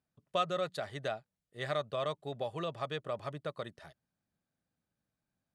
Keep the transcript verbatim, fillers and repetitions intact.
ଉତ୍ପାଦର ଚାହିଦା ଏହାର ଦରକୁ ବହୁଳ ଭାବେ ପ୍ରଭାବିତ କରିଥାଏ ।